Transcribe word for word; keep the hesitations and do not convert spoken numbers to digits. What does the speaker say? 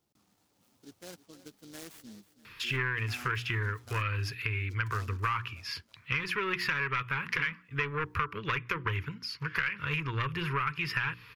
This year, in his first year, was a member of the Rockies. And he was really excited about that. Okay. They wore purple like the Ravens. Okay. Uh, he loved his Rockies hat.